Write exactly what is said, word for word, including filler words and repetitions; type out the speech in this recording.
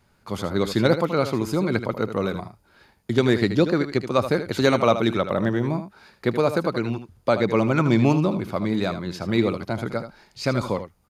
cosas. Digo, si no eres parte de la solución, eres parte del problema. Y yo me dije, ¿yo qué, qué puedo hacer? Eso ya no para la película, para mí mismo. ¿Qué puedo hacer para que, para que por lo menos mi mundo, mi familia, mis amigos, los que están cerca, sea mejor?